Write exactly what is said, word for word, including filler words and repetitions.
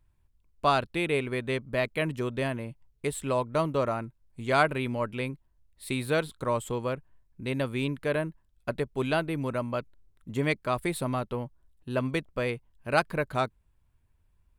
ਭਾਰਤੀ railway ਦੇ backend ਜੋਧਿਆਂ ਨੇ ਇਸ ਲੌਕਡਾਊਨ ਦੌਰਾਨ ਯਾਰਡ ਰੀਮਾਡਲਿੰਗ, ਸੀਜਰਜ਼ ਕ੍ਰੌਸਓਵਰ ਦੇ ਨਵੀਨੀਕਰਨ ਅਤੇ ਪੁਲ਼ਾਂ ਦੀ ਮੁਰੰਮਤ ਜਿਵੇਂ ਕਾਫ਼ੀ ਸਮਾਂ ਤੋਂ ਲੰਬਿਤ ਪਏ ਰੱਖ ਰਖਾਅ